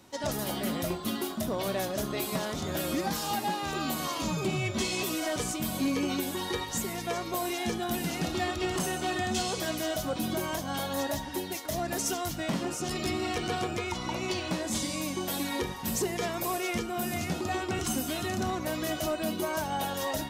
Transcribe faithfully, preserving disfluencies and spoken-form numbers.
Perdóname por haberte engañado. Y ahora mi vida sin ti se va muriendo lentamente. Perdóname por favor, de corazón te lo estoy pidiendo. Mi vida sin ti se va muriendo lentamente. Perdóname por favor,